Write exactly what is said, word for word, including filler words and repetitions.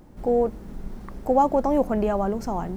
กูกูว่ากูต้องอยู่คนเดียววะลูกศร